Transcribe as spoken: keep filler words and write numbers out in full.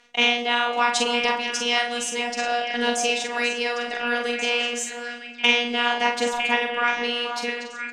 and uh, watching A W T N, listening to Annunciation Radio in the early days, and uh, that just kind of brought me to